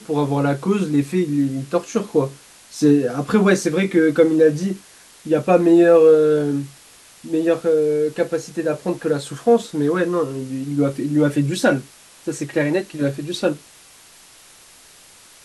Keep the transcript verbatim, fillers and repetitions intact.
pour avoir la cause, les faits, ils, ils torturent, quoi. C'est... Après, ouais, c'est vrai que, comme il a dit, il n'y a pas meilleure, euh, meilleure euh, capacité d'apprendre que la souffrance, mais ouais, non, il, il lui a fait, il lui a fait du sale. Ça, c'est clair et net qu'il lui a fait du sale.